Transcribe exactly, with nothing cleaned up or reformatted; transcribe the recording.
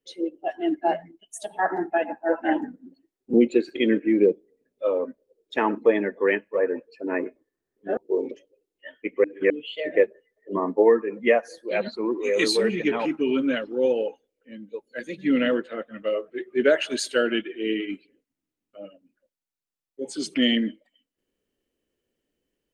to equipment, but it's department by department. We just interviewed a um, town planner grant writer tonight. Oh. We'll be great to get him on board, and yes, absolutely. As soon as you get help. people in that role, and I think you and I were talking about, they've actually started a, um, what's his name?